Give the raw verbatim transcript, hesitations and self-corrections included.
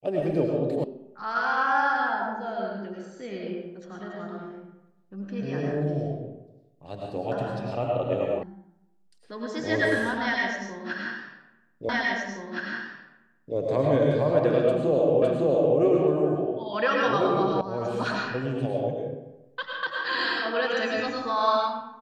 아니 근데 어떻게 아, 완전 역시 잘해 잘해. 연필이야 오, 연필. 아 근데 너가 좀 잘한다 내가 볼. 너무 시시해서 어, 그만해야겠어. 야, 해야겠어. 야 다음에 다음에 내가 좀 더 어, 좀 더 어려운 걸로. 어, 어려운 거 어려운 거. 봐봐. 아씨 자존심 상하네. 아, 그래도 재밌었어.